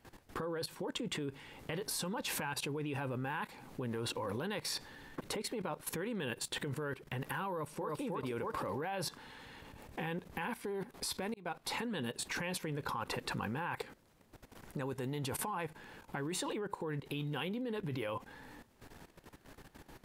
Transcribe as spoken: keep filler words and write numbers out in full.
ProRes four twenty-two edits so much faster whether you have a Mac, Windows, or Linux. It takes me about thirty minutes to convert an hour of four K video to ProRes, and after spending about ten minutes transferring the content to my Mac. Now with the Ninja five, I recently recorded a ninety minute video